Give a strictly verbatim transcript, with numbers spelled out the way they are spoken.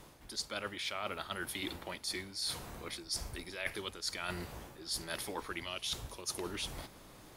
just about every shot at one hundred feet with point twos, which is exactly what this gun is meant for, pretty much, close quarters.